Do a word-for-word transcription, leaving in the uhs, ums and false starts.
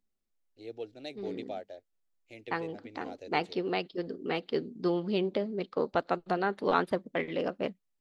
ये बोलते ना एक बॉडी पार्ट है, हिंट भी देना भी नहीं आता है मैं तुझे। क्यों मैं क्यों दूं मैं क्यों दूं हिंट, मेरे को पता था ना तू आंसर पकड़ लेगा फिर।